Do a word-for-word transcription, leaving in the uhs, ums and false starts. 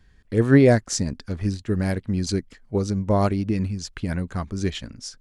Every accent of his dramatic music was embodied in his piano compositions.